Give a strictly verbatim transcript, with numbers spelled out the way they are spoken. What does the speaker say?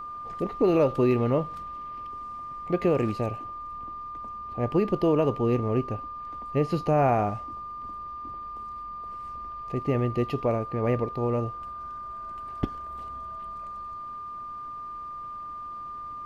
Creo que por todos lados puedo irme, ¿no? Yo quiero revisar. O sea, me puedo ir por todos lados, puedo irme ahorita. Esto está... efectivamente hecho para que me vaya por todos lados.